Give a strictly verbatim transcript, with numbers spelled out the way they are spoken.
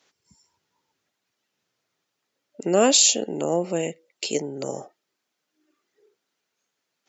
наше новое кино